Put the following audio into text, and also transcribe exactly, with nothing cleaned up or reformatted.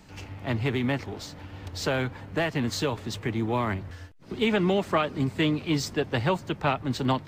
and heavy metals. So that in itself is pretty worrying. Even more frightening thing is that the health departments are not